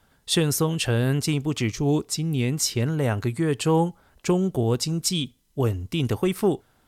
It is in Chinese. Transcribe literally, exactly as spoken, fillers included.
盛松成进一步指出，今年前两个月中，中国经济稳定的恢复，